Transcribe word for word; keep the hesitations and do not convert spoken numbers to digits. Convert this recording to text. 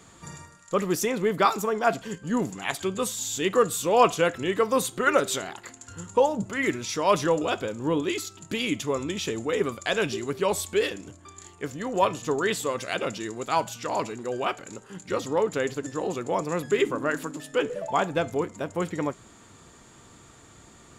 But it seems we've gotten something magic. You've mastered the secret sword technique of the spin attack. Hold B to charge your weapon. Release B to unleash a wave of energy with your spin. If you want to research energy without charging your weapon, just rotate the controls at once and press B for a very first spin. Why did that voice that voice become like...